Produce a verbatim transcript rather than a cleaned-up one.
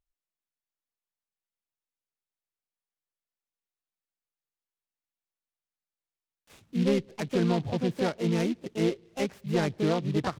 Il est actuellement professeur émérite et ex-directeur du département